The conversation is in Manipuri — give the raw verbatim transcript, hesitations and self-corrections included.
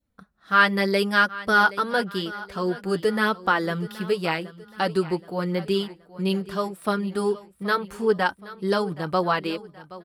ꯍꯥꯟꯅ ꯂꯩꯉꯥꯛꯄ ꯑꯃꯒꯤ ꯊꯧꯄꯨꯗꯨꯅ ꯄꯥꯜꯂꯝꯈꯤꯕ ꯌꯥꯏ, ꯑꯗꯨꯕꯨ ꯀꯣꯟꯅꯗꯤ ꯅꯤꯡꯊꯧ ꯐꯝꯗꯨ ꯅꯝꯐꯨꯗ ꯂꯧꯅꯕ ꯋꯥꯔꯦꯞ